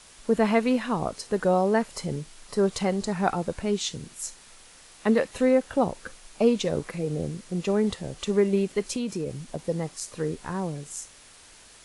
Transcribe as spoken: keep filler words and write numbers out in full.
With a heavy heart the girl left him to attend to her other patients, and at three o'clock Ajo came in and joined her to relieve the tedium of the next three hours.